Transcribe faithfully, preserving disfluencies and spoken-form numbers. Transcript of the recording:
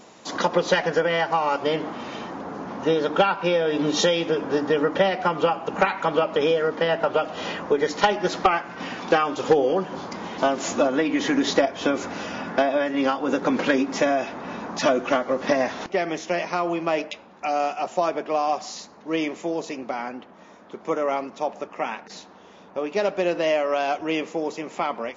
A couple of seconds of air hardening. There's a gap here, you can see that the, the repair comes up, the crack comes up to here, repair comes up. We'll just take this back down to Horn and uh, lead you through the steps of uh, ending up with a complete uh, toe crack repair. Demonstrate how we make uh, a fiberglass reinforcing band to put around the top of the cracks. So we get a bit of their uh, reinforcing fabric.